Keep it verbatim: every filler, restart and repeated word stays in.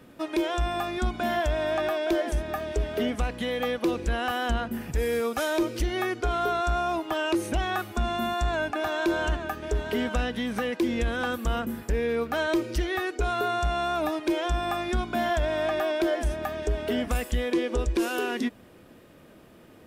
Nem um mês que vai querer voltar. Eu não te dou uma semana que vai dizer que ama. Eu não te dou nem um mês que vai querer voltar de